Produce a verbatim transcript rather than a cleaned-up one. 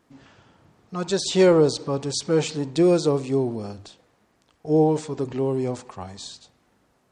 not just hearers, but especially doers of your word, all for the glory of Christ.